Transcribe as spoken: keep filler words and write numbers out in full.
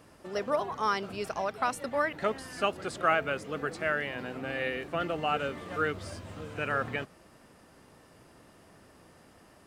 Liberal on views all across the board. Kochs self-describe as libertarian, and they fund a lot of groups that are against